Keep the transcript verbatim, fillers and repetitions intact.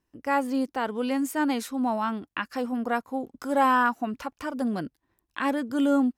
गाज्रि टारबुलेन्स जानाय समाव आं आखाइ हमग्राखौ गोरा हमथाबथारदोंमोन आरो गोलोमफ्रुजोबदोंमोन।